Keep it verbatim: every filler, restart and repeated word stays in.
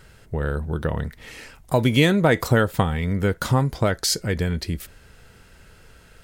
where we're going. I'll begin by clarifying the complex identity.